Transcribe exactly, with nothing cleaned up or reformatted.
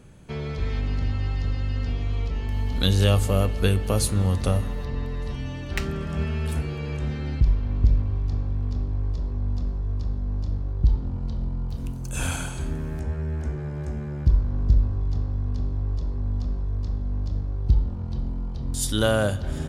Mese afa beg pass me water. Slur,